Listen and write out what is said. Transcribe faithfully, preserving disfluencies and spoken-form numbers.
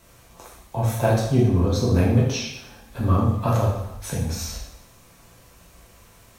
of that universal language, among other things.